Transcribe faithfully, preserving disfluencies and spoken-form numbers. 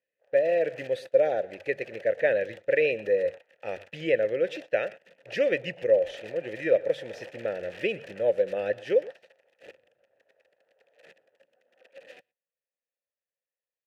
per dimostrarvi che Tecnica Arcana riprende a piena velocità, giovedì prossimo, giovedì della prossima settimana, ventinove maggio,